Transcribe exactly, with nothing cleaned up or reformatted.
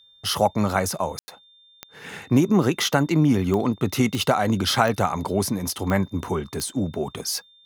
schrocken reißaus. Neben Rick stand Emilio und betätigte einige Schalter am großen Instrumentenpult des U-Bootes.